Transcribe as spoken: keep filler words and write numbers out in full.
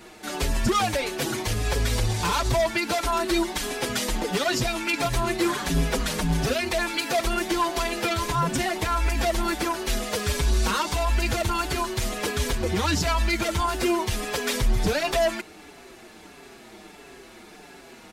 Twende. Hapo mikono juu. Nyosha mikono juu. Twende mikono juu. Mwendo mateka mikono juu. Hapo mikono juu. Nyosha mikono juu. Twende.